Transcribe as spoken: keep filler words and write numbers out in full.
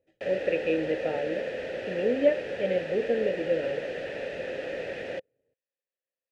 oltre che in Nepal, in India e nel Bhutan meridionale.